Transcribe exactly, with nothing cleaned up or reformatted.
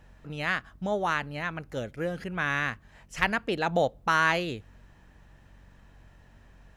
เนี้ยเมื่อวานเนี้ยมันเกิดเรื่องขึ้นมาฉันน่ะปิดระบบไป